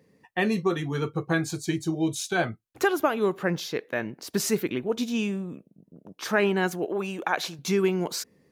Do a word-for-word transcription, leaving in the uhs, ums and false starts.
anybody with a propensity towards STEM. Tell us about your apprenticeship then, specifically. What did you train as? What were you actually doing? What's